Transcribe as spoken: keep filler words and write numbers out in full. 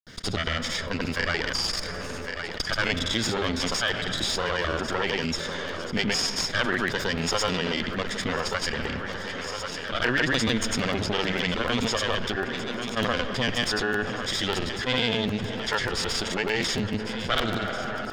Smash and Vegas. Having to use the ones inside to destroy our dragons makes everything suddenly much more exciting. I recently did some unloading of sculptor from her cancer, she lives with pain, stress of the situation, but